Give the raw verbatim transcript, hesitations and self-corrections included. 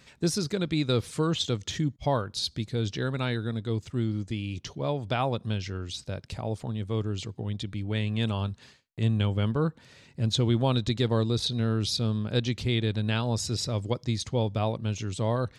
This is going to be the first of two parts because Jeremy and I are going to go through the twelve ballot measures that California voters are going to be weighing in on in November. And so we wanted to give our listeners some educated analysis of what these twelve ballot measures are.